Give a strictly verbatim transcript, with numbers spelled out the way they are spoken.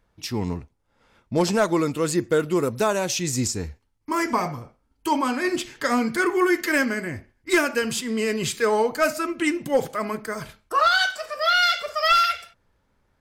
niciunul. Moșneagul într-o zi perdu răbdarea și zise: Mai babă, tu mănânci ca în târgul lui Cremene. Ia dă-mi și mie niște ouă ca să-mi prind pofta măcar.